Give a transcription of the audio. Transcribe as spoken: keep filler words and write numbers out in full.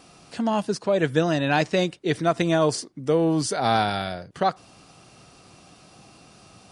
come off as quite a villain. And I think, if nothing else, those uh, proc-